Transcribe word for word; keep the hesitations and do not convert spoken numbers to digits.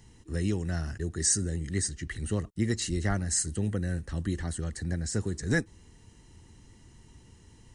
唯有呢留给世人与历史去评说了。一个企业家呢始终不能逃避他所要承担的社会责任。